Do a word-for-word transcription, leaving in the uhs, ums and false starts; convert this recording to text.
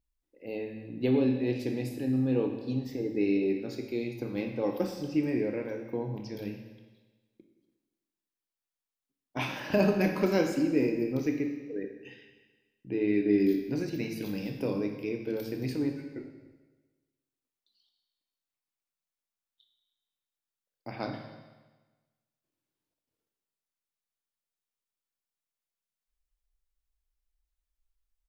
En- llevo el, el semestre número quince de no sé qué instrumento, o cosas así medio raras, cómo funciona ahí. Una cosa así de, de no sé qué tipo de, de, de- no sé si de instrumento o de qué, pero se me hizo bien. Ajá.